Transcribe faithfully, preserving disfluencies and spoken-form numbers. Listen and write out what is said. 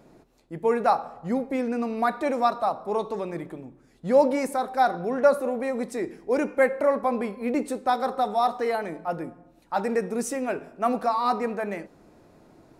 ഇപ്പോഴിതാ യു പിയിൽ നിന്നും മറ്റൊരു വാർത്ത പുറത്തു വന്നിരിക്കുന്നു. യോഗി സർക്കാർ ബുൾഡോസർ ഉപയോഗിച്ച് ഒരു പെട്രോൾ പമ്പ് ഇടിച്ചു തകർത്ത വാർത്തയാണ് അത്. അതിന്റെ ദൃശ്യങ്ങൾ നമുക്ക് ആദ്യം തന്നെ